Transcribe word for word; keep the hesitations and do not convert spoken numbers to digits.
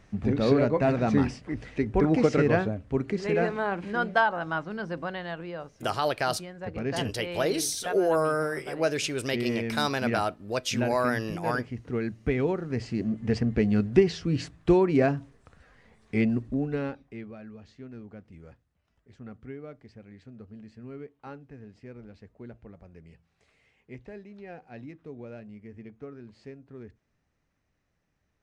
computadora tarda sí, más. Te, te ¿Por, qué otra será? Cosa. ¿Por qué será? No tarda más, uno se pone nervioso. The Holocaust didn't take place, or whether she was making a comment Mira, about what you are and aren't. Registró el peor desempeño de su historia en una evaluación educativa. Es una prueba que se realizó en dos mil diecinueve, antes del cierre de las escuelas por la pandemia. Está en línea Alieto Guadagni, que es director del Centro de